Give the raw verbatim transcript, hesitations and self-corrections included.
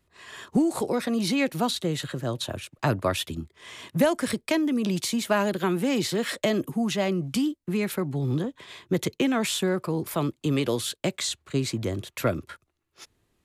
Hoe georganiseerd was deze geweldsuitbarsting? Welke gekende milities waren er aanwezig en hoe zijn die weer verbonden met de inner circle van inmiddels ex-president Trump?